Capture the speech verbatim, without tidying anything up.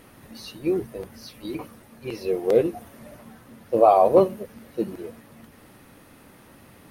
S yiwet n tesfift izawal tbeɛdeḍ fell-i.